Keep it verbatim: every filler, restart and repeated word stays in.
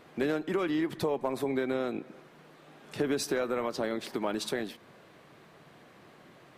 내년 일월 이일부터 방송되는 케이비에스 대하드라마 장영실도 많이 시청해 주십시오.